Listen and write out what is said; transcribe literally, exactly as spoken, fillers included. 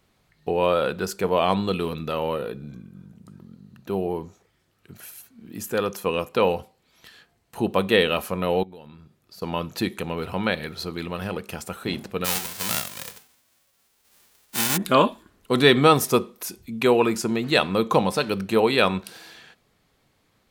och det ska vara annorlunda, och då istället för att då propagera för någon som man tycker man vill ha med, så vill man hellre kasta skit på någon som är med. Mm. Ja. Och det mönstret går liksom igen, och det kommer säkert gå igen